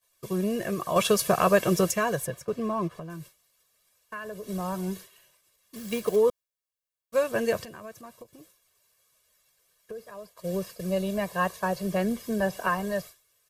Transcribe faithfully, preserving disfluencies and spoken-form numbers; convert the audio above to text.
Grünen im Ausschuss für Arbeit und Soziales sitzt. Guten Morgen, Frau Lang. Hallo, guten Morgen. Wie groß, wenn Sie auf den Arbeitsmarkt gucken? Durchaus groß, denn wir erleben ja gerade zwei Tendenzen. Das eine ist